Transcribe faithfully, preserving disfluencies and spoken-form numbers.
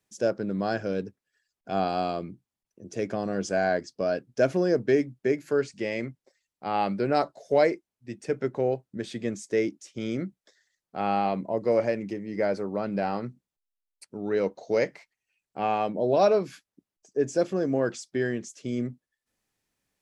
step into my hood um, and take on our Zags. But definitely a big, big first game. Um, they're not quite the typical Michigan State team. Um, I'll go ahead and give you guys a rundown real quick. Um, a lot of, it's definitely a more experienced team.